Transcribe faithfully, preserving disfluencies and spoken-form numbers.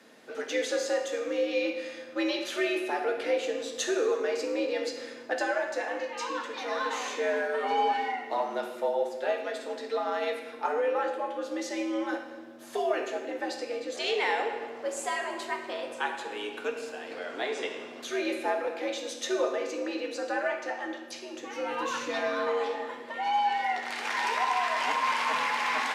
The producer said to me, we need three fab locations, two amazing mediums, a director and a team to join the show. On the fourth day of Most Haunted Live, I realised what was missing. Four intrepid investigators. Do you know? We're so intrepid. Actually, you could say we're amazing. Three fab locations, two amazing mediums, a director and a team to drive the show.